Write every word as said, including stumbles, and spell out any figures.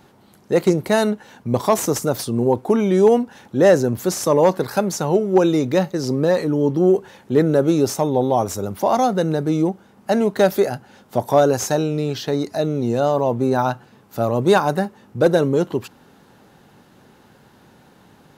لكن كان مخصص نفسه ان هو كل يوم لازم في الصلوات الخمسة هو اللي يجهز ماء الوضوء للنبي صلى الله عليه وسلم. فأراد النبي أن يكافئه فقال سلني شيئا يا ربيعة. فربيعة ده بدل ما يطلب